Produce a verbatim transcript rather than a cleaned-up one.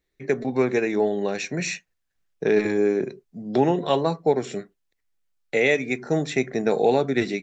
de bu bölgede yoğunlaşmış. Ee, bunun Allah korusun eğer yıkım şeklinde olabilecek